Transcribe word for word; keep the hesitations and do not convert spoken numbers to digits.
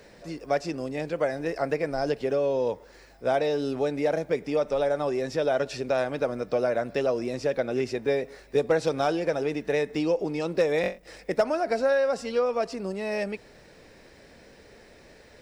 Bachi Núñez, entre antes que nada le quiero dar el buen día respectivo a toda la gran audiencia de la R ochocientos A M, también a toda la gran teleaudiencia del canal diecisiete de Personal y el canal veintitrés de Tigo Unión T V. Estamos en la casa de Basilio Bachi Núñez.